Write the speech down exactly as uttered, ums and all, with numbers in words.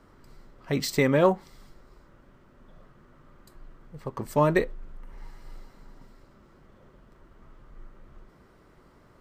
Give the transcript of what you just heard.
H T M L, if I can find it.